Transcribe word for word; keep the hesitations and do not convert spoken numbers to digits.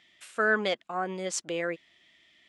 Firm it on this berry.